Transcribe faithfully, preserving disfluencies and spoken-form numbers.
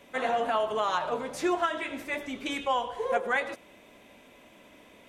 A whole hell of a lot. Over two hundred fifty people have registered.